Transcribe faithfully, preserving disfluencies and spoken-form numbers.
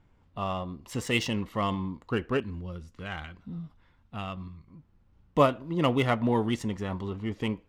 Um, secession from Great Britain was that. Mm. Um, but, you know, we have more recent examples. If you think